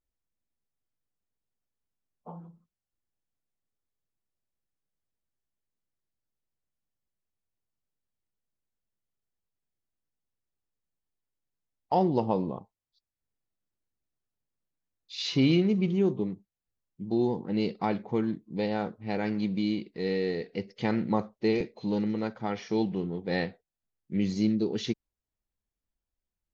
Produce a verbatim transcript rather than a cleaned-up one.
Allah Allah. Şeyini biliyordum. Bu hani alkol veya herhangi bir e, etken madde kullanımına karşı olduğunu ve müziğin de o şekilde